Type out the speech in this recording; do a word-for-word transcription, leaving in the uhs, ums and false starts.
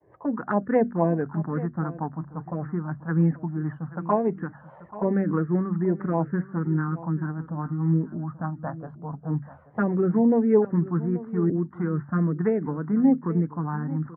a pre pojave kompozitora poput Prokofjeva, Stravinskog ili Šostakovića, kome je Glazunov bio profesor na konzervatorijumu u Sankt Petersburgu. Sam Glazunov je u kompoziciju učio samo dve godine kod Nikolaja Rimskog